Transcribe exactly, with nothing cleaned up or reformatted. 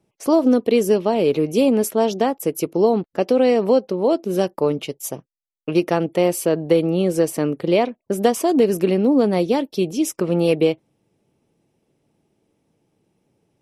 словно призывая людей наслаждаться теплом, которое вот-вот закончится. Виконтесса Дениза Сен-Клер с досадой взглянула на яркий диск в небе